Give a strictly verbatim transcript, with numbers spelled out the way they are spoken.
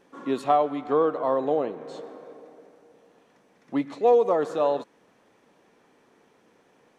is how we gird our loins. We clothe ourselves